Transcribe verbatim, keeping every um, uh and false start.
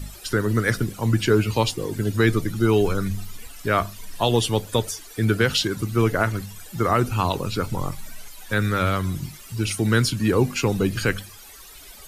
Stem, ik ben echt een ambitieuze gast ook. En ik weet wat ik wil. En ja, alles wat dat in de weg zit, dat wil ik eigenlijk eruit halen, zeg maar. En um, dus voor mensen die ook zo'n beetje gek